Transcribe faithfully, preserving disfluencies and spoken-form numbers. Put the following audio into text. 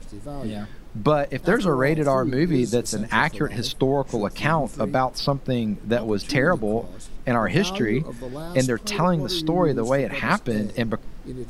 Yeah. But if there's a rated R movie that's an accurate historical account about something that was terrible in our history, and they're telling the story the way it happened, and